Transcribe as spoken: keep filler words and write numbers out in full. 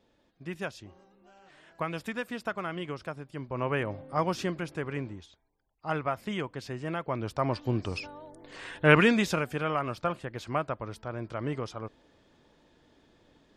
Dice así: cuando estoy de fiesta con amigos que hace tiempo no veo, hago siempre este brindis, al vacío que se llena cuando estamos juntos. El brindis se refiere a la nostalgia que se mata por estar entre amigos a los